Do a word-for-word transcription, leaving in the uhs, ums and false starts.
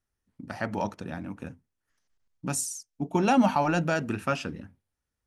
بحبه اكتر يعني وكده. بس وكلها محاولات بقت بالفشل يعني.